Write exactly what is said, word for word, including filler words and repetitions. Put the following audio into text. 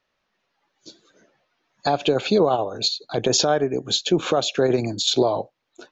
After a few hours, I decided it was too frustrating and slow.